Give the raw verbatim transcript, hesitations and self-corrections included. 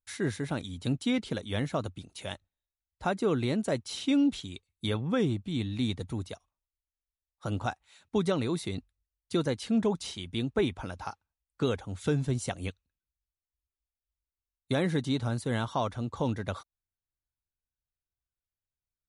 事实上已经接替了袁绍的秉权，他就连在青皮也未必立得住脚。很快，部将刘询就在青州起兵背叛了他，各城纷纷响应。袁氏集团虽然号称控制着